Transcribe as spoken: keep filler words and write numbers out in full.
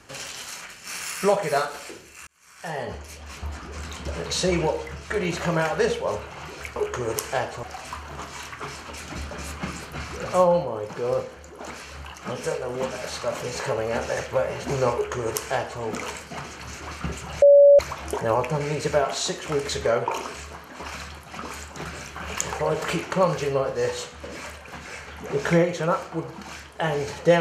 block it up, and let's see what goodies come out of this one. Not good at all. Oh my god. I don't know what that stuff is coming out there, but it's not good at all. Now, I've done these about six weeks ago. If I keep plunging like this, it creates an upward and down